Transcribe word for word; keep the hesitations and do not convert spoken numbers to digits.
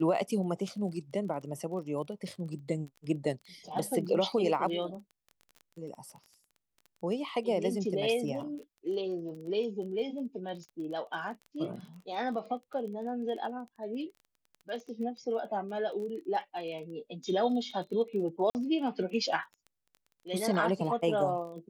دلوقتي هم تخنوا جدا بعد ما سابوا الرياضة، تخنوا جدا جدا، انت بس عارفه دي راحوا مشكله يلعبوا الرياضه، للأسف. وهي حاجة ان لازم انت تمارسيها. لازم لازم لازم لازم تمارسي. لو قعدتي آه. يعني انا بفكر ان انا انزل العب حديد، بس في نفس الوقت عماله اقول لا، يعني انت لو مش هتروحي وتواظبي ما تروحيش احسن، لان بصي انا انا اقول لك قعدت على حاجة، فتره